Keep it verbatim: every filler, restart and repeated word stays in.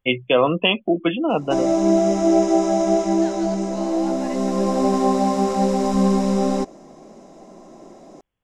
É que ela não tem culpa de nada, né? Não, ela só apareceu.